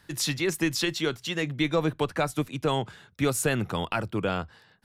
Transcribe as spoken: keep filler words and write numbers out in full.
trzydziesty trzeci odcinek biegowych podcastów i tą piosenką Artura